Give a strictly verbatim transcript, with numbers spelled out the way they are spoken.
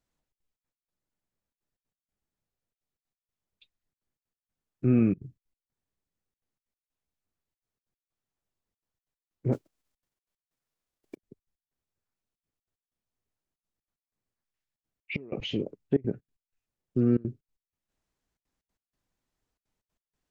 嗯，那是的，是的，这个，嗯，